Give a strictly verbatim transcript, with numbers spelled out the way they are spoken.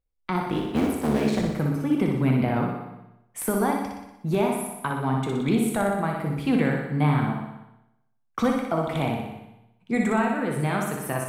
At the Installation Completed window, select Yes, I want to restart my computer now. Click OK. Your driver is now successful.